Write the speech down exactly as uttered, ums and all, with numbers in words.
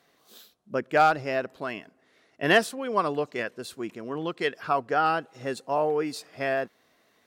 But God had a plan. And that's what we want to look at this weekend. We're going to look at how God has always had